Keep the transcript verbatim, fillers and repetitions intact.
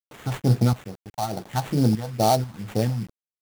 حسن في نفسك وفي عقلك، حسن بجد عقل الإنسان